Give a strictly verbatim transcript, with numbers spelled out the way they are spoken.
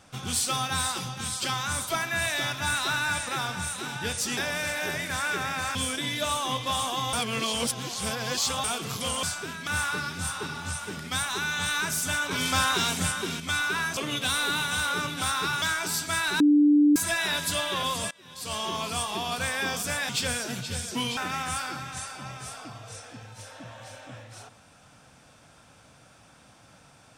دوست دارم کفن قبرم یه تیرینم بوری آبا روش فشار خود من مستم من من رودم من مست تو سالار ذکر بودم